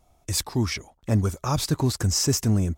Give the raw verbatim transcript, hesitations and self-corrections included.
is crucial. And with obstacles consistently in